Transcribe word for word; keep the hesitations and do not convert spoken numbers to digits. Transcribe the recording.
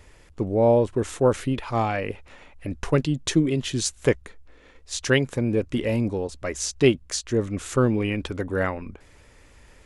The walls were four feet high and twenty-two inches thick, strengthened at the angles by stakes driven firmly into the ground.